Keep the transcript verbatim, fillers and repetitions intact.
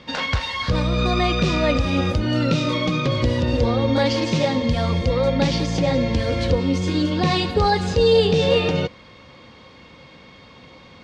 好好来过日子。我嘛是想要，我嘛是想要重新来做起。